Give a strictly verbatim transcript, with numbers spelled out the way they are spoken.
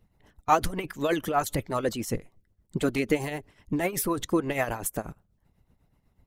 आधुनिक world class technology से, जो देते हैं नई सोच को नया रास्ता।